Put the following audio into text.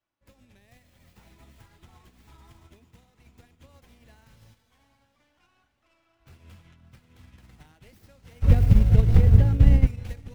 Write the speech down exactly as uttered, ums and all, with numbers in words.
Con me, un po' di qua, un po' di là. Adesso che hai capito certamente